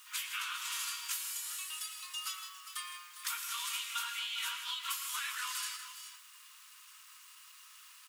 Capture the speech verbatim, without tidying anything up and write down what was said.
Cuando invadíamos los pueblos,